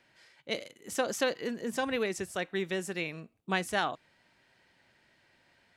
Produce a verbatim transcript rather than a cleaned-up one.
It, so, so in, in so many ways, it's like revisiting myself.